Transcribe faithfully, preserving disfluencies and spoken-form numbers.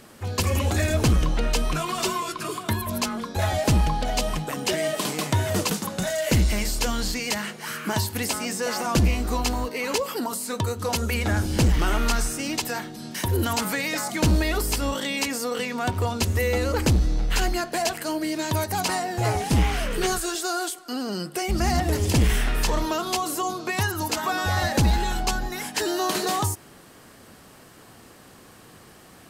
Como eu, não há outro. És tão gira, mas precisas de alguém como eu, moço que combina. Mamacita, não vês que o meu sorriso rima com teu? A minha pele combina com a cabelo. Meus os dois, hum, tem mel. Formamos um belo par no nosso